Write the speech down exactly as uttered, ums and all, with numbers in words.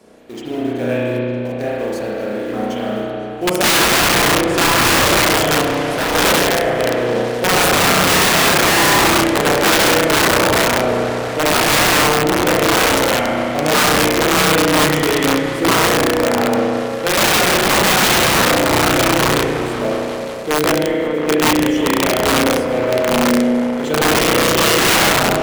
és mondjuk el együtt a templom szentelő imádságot.